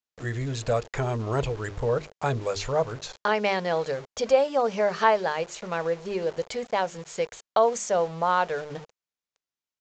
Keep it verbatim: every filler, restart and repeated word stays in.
Reviews dot com Rental Report. I'm Les Roberts. I'm Ann Elder. Today you'll hear highlights from our review of the two thousand six Oh So Modern